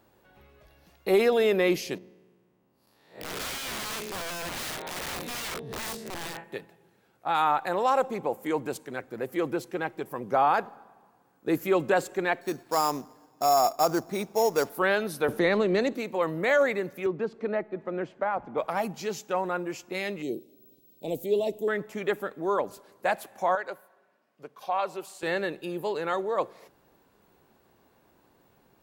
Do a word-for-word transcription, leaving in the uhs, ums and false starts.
Alienation. Uh, and a lot of people feel disconnected. They feel disconnected from God. They feel disconnected from uh, other people, their friends, their family. Many people are married and feel disconnected from their spouse. They go, I just don't understand you. And I feel like we're in two different worlds. That's part of the cause of sin and evil in our world.